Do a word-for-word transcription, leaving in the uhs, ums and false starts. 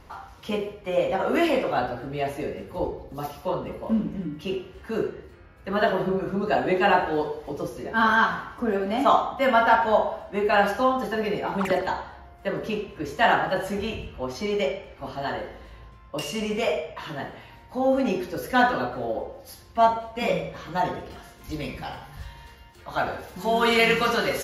蹴って、だから上辺とかだと踏みやすいよね。こう巻き込んでこう、うんうん、キックでまたこう踏む踏むから上からこう落とすやん。ああこれをね。そうでまたこう上からストーンとした時にあ踏んじゃった。でもキックしたらまた次こう尻でこう離れる。お尻で離れる。こういうふうにいくとスカートがこう突っ張って離れてきます。地面から。わかる？こう入れることです。